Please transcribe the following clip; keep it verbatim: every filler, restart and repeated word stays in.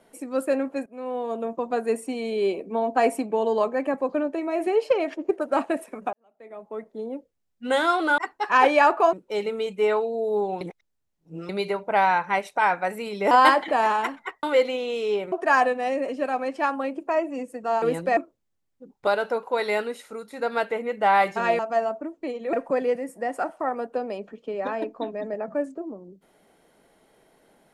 Se você não, não, não for fazer esse... montar esse bolo logo, daqui a pouco não tem mais recheio. Porque toda hora você vai lá pegar um pouquinho. Não, não. Aí ao... ele me deu... Ele me deu pra raspar a vasilha. Ah, tá. Ele... Ao contrário, né? Geralmente é a mãe que faz isso. Dá... Eu espero. Agora eu tô colhendo os frutos da maternidade. Aí né? Ela vai lá pro filho. Eu colher desse, dessa forma também, porque ai, comer é a melhor coisa do mundo.